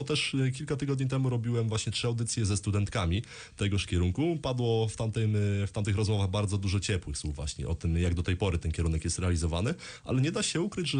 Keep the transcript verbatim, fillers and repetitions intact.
Też kilka tygodni temu robiłem właśnie trzy audycje ze studentkami tegoż kierunku. Padło w, tamtym, w tamtych rozmowach bardzo dużo ciepłych słów właśnie o tym, jak do tej pory ten kierunek jest realizowany, ale nie da się ukryć, że